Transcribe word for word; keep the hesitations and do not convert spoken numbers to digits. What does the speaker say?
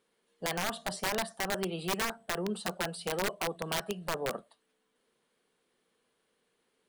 La nau espacial estava dirigida per un seqüenciador automàtic de bord.